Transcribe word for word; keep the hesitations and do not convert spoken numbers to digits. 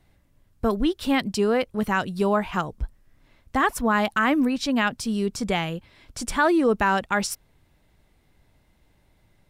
But we can't do it without your help. That's why I'm reaching out to you today to tell you about our